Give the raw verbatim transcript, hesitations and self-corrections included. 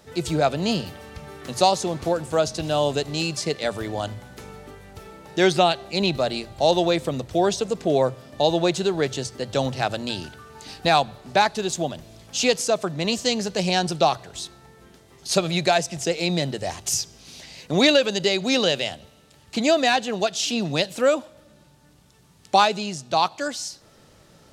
if you have a need. It's also important for us to know that needs hit everyone. There's not anybody, all the way from the poorest of the poor, all the way to the richest, that don't have a need. Now, back to this woman. She had suffered many things at the hands of doctors. Some of you guys can say amen to that. And we live in the day we live in. Can you imagine what she went through by these doctors?